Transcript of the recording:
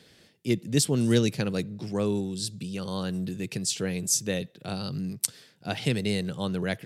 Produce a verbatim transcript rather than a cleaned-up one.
it this one really kind of like grows beyond the constraints that um, uh, Hem It In on the record